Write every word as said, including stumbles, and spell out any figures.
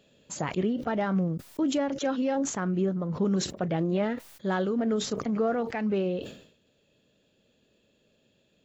Sairi padamu, ujar Chohyong sambil menghunus pedangnya, lalu menusuk tenggorokan B.